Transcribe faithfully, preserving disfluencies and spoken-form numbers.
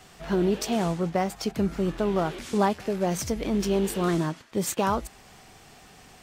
ponytail were best to complete the look. Like the rest of Indians' lineup, the Scouts